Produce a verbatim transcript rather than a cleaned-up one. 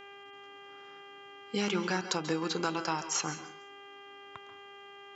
Ieri un gatto ha bevuto dalla tazza.